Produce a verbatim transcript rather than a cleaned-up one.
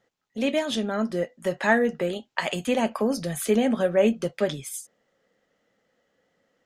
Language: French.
L'hébergement de The Pirate Bay a été la cause d'un célèbre raid de police.